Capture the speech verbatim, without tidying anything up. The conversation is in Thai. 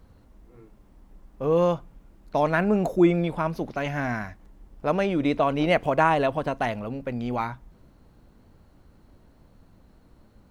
เออตอนนั้นมึงคุยมีความสุขใจห่าแล้วไม่อยู่ดีตอนนี้เนี่ยพอได้แล้วพอจะแต่งแล้วมึงเป็นงี้วะ